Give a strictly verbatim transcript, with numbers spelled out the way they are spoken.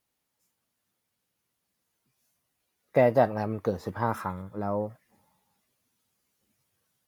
แกจัดงานวันเกิดสิบห้าครั้ง แล้ว